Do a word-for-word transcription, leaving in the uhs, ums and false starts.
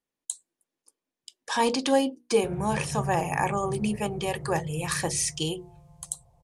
Paid â dweud dim wrtho fe ar ôl i ni fynd i'r gwely a chysgu.